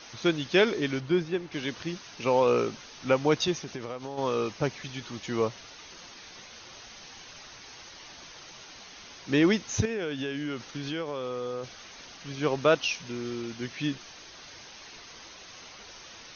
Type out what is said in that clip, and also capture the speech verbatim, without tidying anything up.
Tout ça nickel, et le deuxième que j'ai pris, genre euh, la moitié c'était vraiment euh, pas cuit du tout, tu vois. Mais oui, tu sais, il euh, y a eu plusieurs euh, plusieurs batchs de, de cuit.